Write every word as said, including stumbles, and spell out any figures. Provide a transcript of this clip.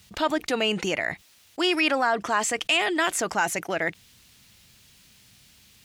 Public Domain Theater. We read aloud classic and not-so-classic literature.